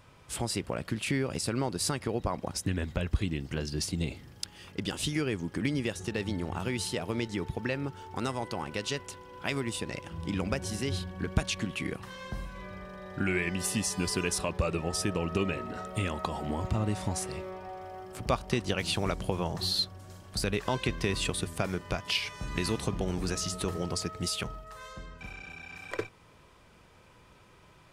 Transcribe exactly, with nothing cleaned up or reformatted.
français pour la culture, et seulement de cinq euros par mois. Ce n'est même pas le prix d'une place de ciné. Eh bien, figurez-vous que l'Université d'Avignon a réussi à remédier au problème en inventant un gadget révolutionnaire. Ils l'ont baptisé le patch culture. Le M I six ne se laissera pas devancer dans le domaine. Et encore moins par des Français. Vous partez direction la Provence. Vous allez enquêter sur ce fameux patch. Les autres bondes vous assisteront dans cette mission.